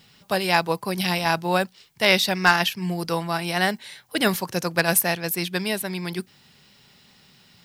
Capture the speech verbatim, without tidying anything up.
nappaliából, konyhájából teljesen más módon van jelen. Hogyan fogtatok bele a szervezésbe? Mi az, ami mondjuk